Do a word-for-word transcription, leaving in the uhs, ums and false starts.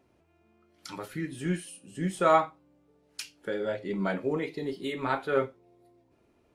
Aber viel süß, süßer. Vielleicht eben mein Honig, den ich eben hatte.